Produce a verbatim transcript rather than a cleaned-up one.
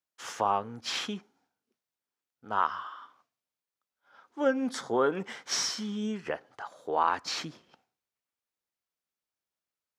方庆，那温存惜人的花气。